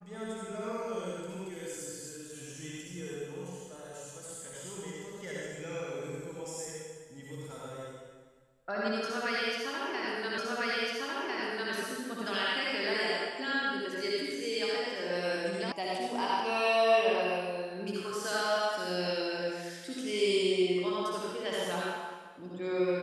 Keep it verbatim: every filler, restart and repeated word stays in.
Bien, tout là, euh, donc euh, je lui ai dit euh, non, je ne suis pas super chaud, mais toi qui as vu là, euh, comment c'est niveau travail? Au niveau travail et travail, non, travail et travail, non, mais surtout quand tu es dans la tech, là il y a plein de. Parce qu'il y a tous ces. En fait, euh, tu as tout Apple, euh, Microsoft, euh, toutes les grandes entreprises à ça. Donc, euh,